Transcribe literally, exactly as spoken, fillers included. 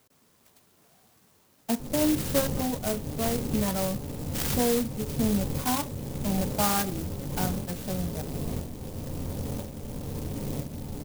A thin circle of bright metal shows between the top and the body of the cylinder.